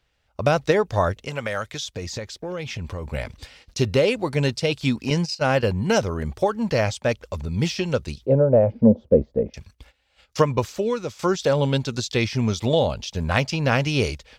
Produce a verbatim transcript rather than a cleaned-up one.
about their part in America's space exploration program. Today, we're going to take you inside another important aspect of the mission of the International Space Station. From before the first element of the station was launched in nineteen ninety-eight